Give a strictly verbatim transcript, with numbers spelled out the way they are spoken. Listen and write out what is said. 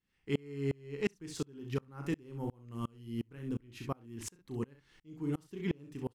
e, e spesso delle giornate demo con i brand principali del settore in cui i nostri clienti possono